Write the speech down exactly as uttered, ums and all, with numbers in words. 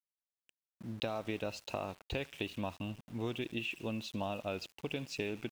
Da wir das tagtäglich machen, würde ich uns mal als potenziell